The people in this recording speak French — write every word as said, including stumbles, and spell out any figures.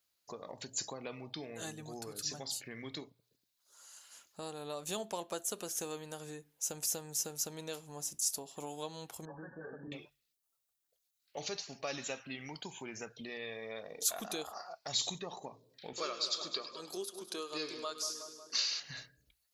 Quoi, en fait, c'est quoi la moto en Ah, les gros? motos euh, C'est bon, c'est automatiques. plus une moto. Oh là là, viens, on parle pas de ça parce que ça va m'énerver. Ça me, ça me- ça me- ça m'énerve, moi, cette histoire. Genre, vraiment, mon premier En fait, degré, euh, ça m'énerve. les- en fait, faut pas les appeler une moto, faut les appeler euh, Scooter. un, un scooter, quoi. Voilà, Voilà, scooter. un gros scooter, un Bien vu. V-Max.